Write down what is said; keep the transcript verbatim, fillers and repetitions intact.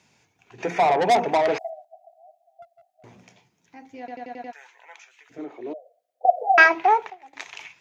اتفق على بابا. طب على هات يلا. انا مش هديك تاني خلاص.